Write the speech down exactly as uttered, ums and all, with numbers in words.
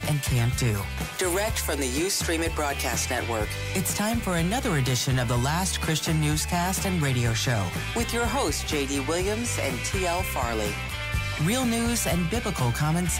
and can't do. Direct from the You Stream It Broadcast Network, it's time for another edition of the Last Christian Newscast and Radio Show with your hosts J D Williams and T L Farley. Real news and biblical common sense